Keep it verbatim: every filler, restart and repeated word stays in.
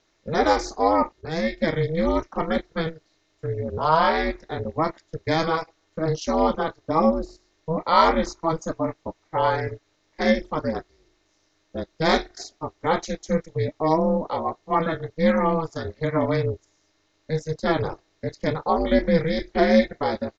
Let us all make a renewed commitment to unite and work together to ensure that those who are responsible for crime pay for their deeds. The debt of gratitude we owe our fallen heroes and heroines is eternal. It can only be repaid by the